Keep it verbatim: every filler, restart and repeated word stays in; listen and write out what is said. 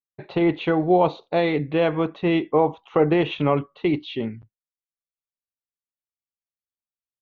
teacher was a devotee of traditional teaching.